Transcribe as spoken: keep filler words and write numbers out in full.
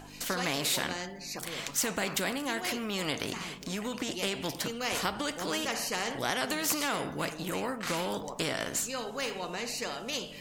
information. So by joining our community, you will be able to publicly let others know what your goal is.